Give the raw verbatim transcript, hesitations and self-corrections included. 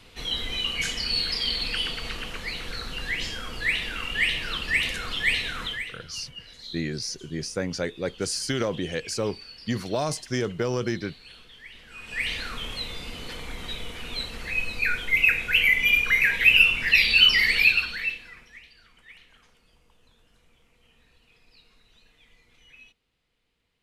These these things like like the pseudo behavior. So you've lost the ability to.